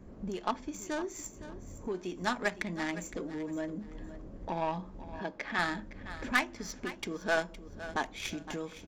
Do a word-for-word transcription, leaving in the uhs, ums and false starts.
The officers, who did not recognize the woman or her car, tried to speak to her, but she drove